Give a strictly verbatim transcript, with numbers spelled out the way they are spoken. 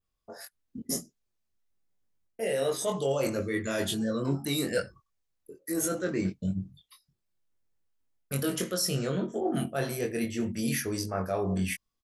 É, ela só dói, na verdade, né? Ela não tem. é, Exatamente. Então, tipo assim, eu não vou ali agredir o bicho ou esmagar o bicho.